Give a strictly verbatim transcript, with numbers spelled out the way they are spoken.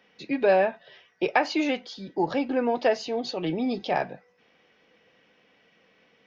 Uber est assujetti aux réglementations sur les minicabs.